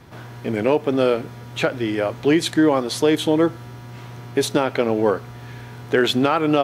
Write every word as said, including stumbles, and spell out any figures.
and then open the, the uh, bleed screw on the slave cylinder, it's not going to work. There's not enough